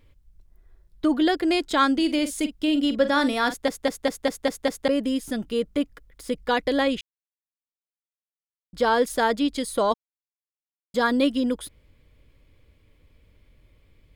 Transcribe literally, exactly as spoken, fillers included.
तुगलक ने चांदी दे सिक्कें गी बधाने आस्तै दी संकेतिक सिक्का ढलाई जालसाजी च सौ खजाने गी नुकसान